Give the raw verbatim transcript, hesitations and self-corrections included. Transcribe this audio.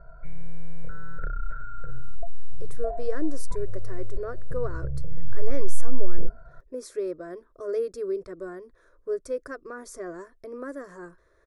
It will be understood that I do not go out, and then someone, Miss Raeburn or Lady Winterbourne, will take up Marcella and mother her.